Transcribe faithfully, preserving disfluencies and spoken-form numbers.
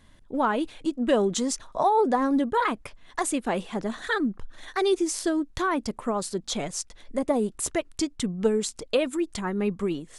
Why, it bulges all down the back, as if I had a hump, and it is so tight across the chest that I expect it to burst every time I breathe.